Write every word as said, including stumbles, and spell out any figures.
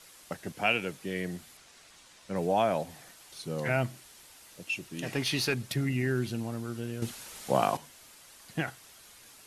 a competitive game in a while. So yeah, that should be. I think she said two years in one of her videos. Wow. Yeah.